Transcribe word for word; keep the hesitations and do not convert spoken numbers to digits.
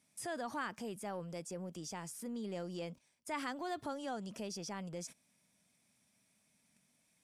测的话可以在我们的节目底下私密留言。在韩国的朋友，你可以写下你的